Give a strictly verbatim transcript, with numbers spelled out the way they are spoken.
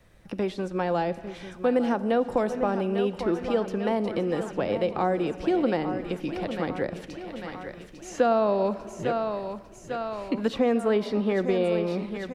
occupations of my life, women have no corresponding need to appeal to men in this way. They already appeal to men, if you catch my drift. So, so, so, the translation here being,